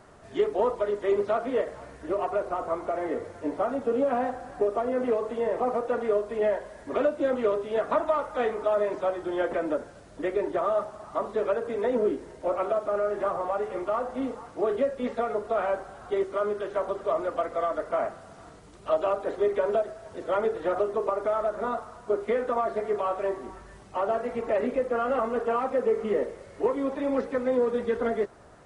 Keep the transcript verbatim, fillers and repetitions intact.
ये बहुत बड़ी बेइंसाफी है जो अपने साथ हम करेंगे। इंसानी दुनिया है, कोताहियां भी होती हैं, गलतियां भी होती हैं, गलतियां भी होती हैं, हर बात का इम्कान है इंसानी दुनिया के अंदर। लेकिन जहां हमसे गलती नहीं हुई और अल्लाह ताला ने जहां हमारी इमदाद की, वो ये तीसरा नुक्ता है कि इस्लामी तशद्दुद को हमने बरकरार रखा है। आजाद कश्मीर के अंदर इस्लामी तशद्दुद को बरकरार रखना कोई खेल तमाशे की बात नहीं थी। आजादी की तहरीकें चलाना हमने चला के देखी है, वो भी उतनी मुश्किल नहीं होती जितना कि